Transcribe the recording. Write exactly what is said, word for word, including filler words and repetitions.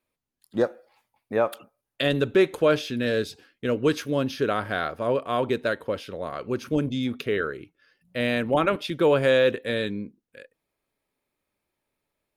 Yep. Yep. And the big question is, you know, which one should I have? I'll, I'll get that question a lot. Which one do you carry? And why don't you go ahead and